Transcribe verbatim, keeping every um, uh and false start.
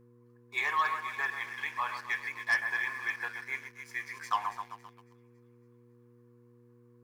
Air was either entering or escaping at the rim with a thin hissing sound.